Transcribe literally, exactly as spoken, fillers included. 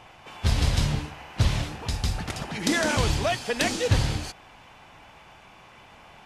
You hear how it's lead connected?